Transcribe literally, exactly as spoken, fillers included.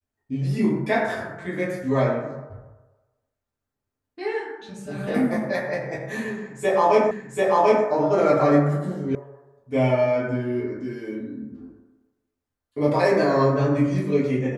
Leo quatre Private Drive. Je sais rien. C'est en fait, c'est en fait, en vrai, on en a parlé beaucoup d'un- de, de- on a parlé d'un d'un des livres qui a été